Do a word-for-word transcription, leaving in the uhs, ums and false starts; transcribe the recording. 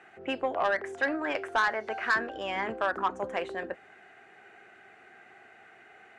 People are extremely excited to come in for a consultation.